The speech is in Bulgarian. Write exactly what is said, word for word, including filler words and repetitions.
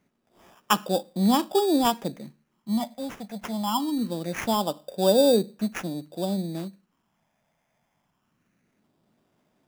Ако някой някъде на институционално ниво решава кое е етично и кое не,